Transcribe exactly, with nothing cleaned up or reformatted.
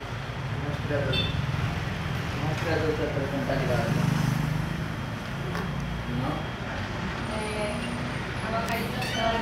Mostrado, mostrado esta presentabilidad. ¿No? Eh,